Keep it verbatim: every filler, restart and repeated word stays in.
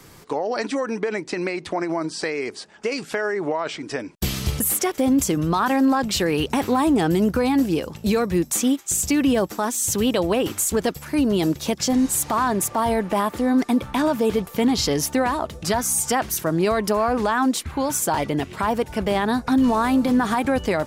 goal, and Jordan Binnington made twenty-one saves. Dave Ferry, Washington. Step into modern luxury at Langham in Grandview. Your boutique Studio Plus suite awaits with a premium kitchen, spa-inspired bathroom, and elevated finishes throughout. Just steps from your door, lounge poolside in a private cabana, unwind in the hydrotherapy